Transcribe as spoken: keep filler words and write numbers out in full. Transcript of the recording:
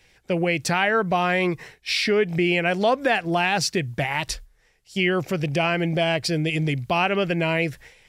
the way tire buying should be. And I love that last at bat here for the Diamondbacks in the in the bottom of the ninth.